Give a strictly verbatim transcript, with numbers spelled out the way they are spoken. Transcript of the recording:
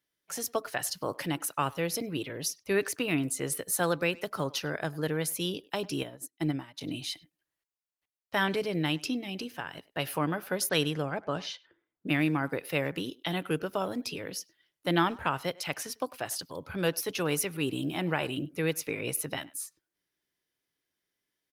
Texas Book Festival connects authors and readers through experiences that celebrate the culture of literacy, ideas, and imagination. Founded in nineteen ninety-five by former First Lady Laura Bush, Mary Margaret Farabee, and a group of volunteers, the nonprofit Texas Book Festival promotes the joys of reading and writing through its various events.